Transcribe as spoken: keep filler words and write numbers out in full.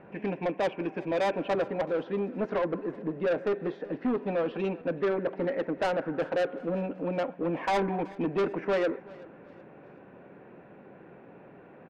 في ألفين وثمانية عشر بالاستثمارات، وان شاء الله ألفين وواحد وعشرين نسرعوا بالدراسات باش ألفين واثنين وعشرين نبداو الاقتناءات نتاعنا في الدخرات ونحاولوا نديركوا شويه